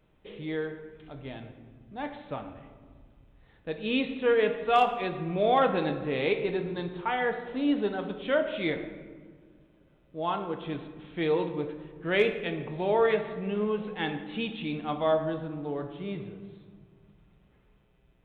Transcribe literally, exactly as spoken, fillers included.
here again next Sunday. That Easter itself is more than a day, it is an entire season of the church year. One which is filled with great and glorious news and teaching of our risen Lord Jesus.